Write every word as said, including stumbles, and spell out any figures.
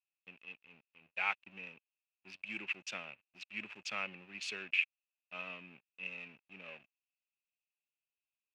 and, and, and, and document this beautiful time, this beautiful time in research. Um, and, you know,